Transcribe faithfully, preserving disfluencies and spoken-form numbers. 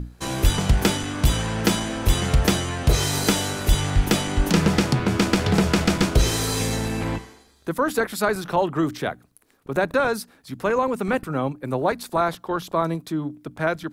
The first exercise is called groove check. What that does is you play along with the metronome and the lights flash corresponding to the pads you're